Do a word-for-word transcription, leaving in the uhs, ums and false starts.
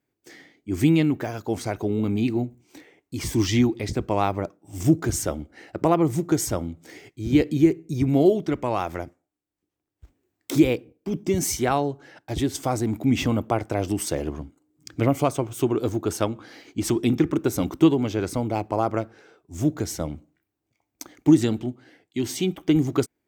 Eu vinha no carro a conversar com um amigo e surgiu esta palavra vocação. A palavra vocação e, a, e, a, e uma outra palavra que é potencial, às vezes fazem-me comichão na parte de trás do cérebro. Mas vamos falar sobre, sobre a vocação e sobre a interpretação que toda uma geração dá à palavra vocação. Por exemplo, eu sinto que tenho vocação